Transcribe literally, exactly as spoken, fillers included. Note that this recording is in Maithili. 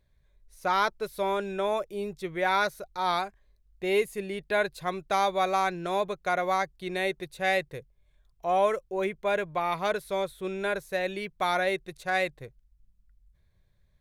सात सँ नओ इञ्च व्यास आ तेइस लीटर क्षमतावला नव करवा कीनैत छथि आओर ओहिपर बाहरसँ सुन्नर शैली पारैत छथि।